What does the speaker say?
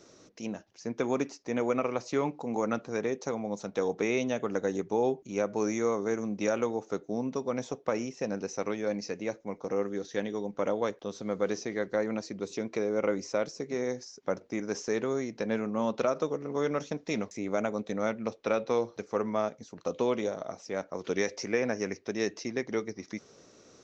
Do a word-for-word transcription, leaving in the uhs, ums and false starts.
El presidente Boric tiene buena relación con gobernantes de derecha como con Santiago Peña, con la calle Pou, y ha podido haber un diálogo fecundo con esos países en el desarrollo de iniciativas como el corredor bioceánico con Paraguay. Entonces me parece que acá hay una situación que debe revisarse, que es partir de cero y tener un nuevo trato con el gobierno argentino. Si van a continuar los tratos de forma insultatoria hacia autoridades chilenas y a la historia de Chile, creo que es difícil.